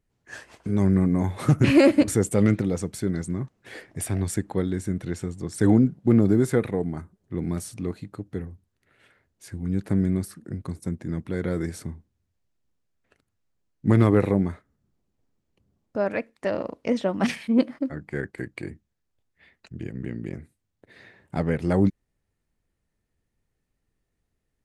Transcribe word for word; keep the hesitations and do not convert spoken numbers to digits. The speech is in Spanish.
No, no, no. O sea, están entre las opciones, ¿no? Esa no sé cuál es entre esas dos. Según, bueno, debe ser Roma, lo más lógico, pero según yo también nos- en Constantinopla era de eso. Bueno, a ver, Roma. Correcto, es Roma. Ok, ok, ok. Bien, bien, bien. A ver, la última.